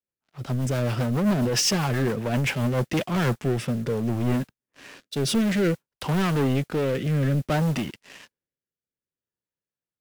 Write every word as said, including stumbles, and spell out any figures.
他们在很温暖的夏日完成了第二部分的录音。这虽然是同样的一个音乐人班底，